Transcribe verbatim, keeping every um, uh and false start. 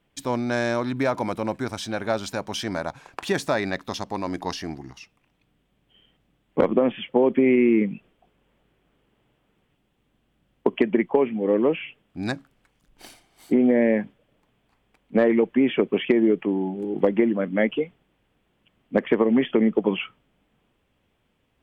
στον ε, Ολυμπιακό, με τον οποίο θα συνεργάζεστε από σήμερα. Ποιες θα είναι εκτός από νομικός σύμβουλος? Πρέπει να σας πω ότι ο κεντρικός μου ρόλος ναι. είναι να υλοποιήσω το σχέδιο του Βαγγέλη Μαρινάκη, να ξεβρωμίσει τον ελληνικό ποδόσφαιρο.